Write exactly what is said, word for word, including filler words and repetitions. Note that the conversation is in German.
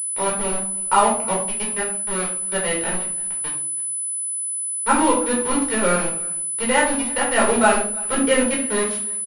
und auch auf die Geschäftsführung der Welt angesetzt. Hamburg wird uns gehören. Wir werden die Stadt erobern und ihren Gipfel